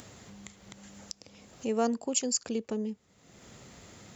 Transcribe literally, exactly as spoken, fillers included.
иван кучин с клипами